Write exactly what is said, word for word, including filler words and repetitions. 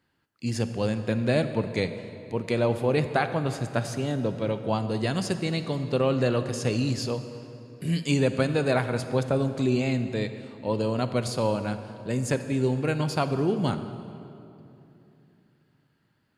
Y se puede entender porque, porque la euforia está cuando se está haciendo, pero cuando ya no se tiene control de lo que se hizo y depende de la respuesta de un cliente o de una persona, la incertidumbre nos abruma.